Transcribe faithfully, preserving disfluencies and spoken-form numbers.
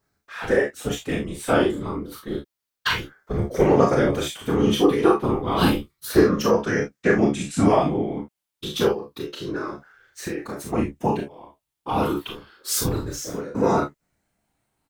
で、そしてミサイルなんですけど、はい、あのこの中で私とても印象的だったのが、はい、船長と言っても実はあの非常的な生活も一方ではあると。そうなんです。これは